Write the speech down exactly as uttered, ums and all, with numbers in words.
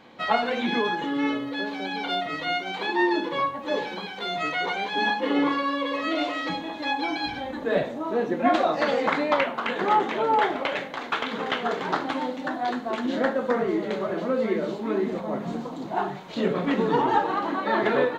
Hadi gidiyoruz. Bravo. Cerrate por ahí, por ahí, no lo digas, no lo digas.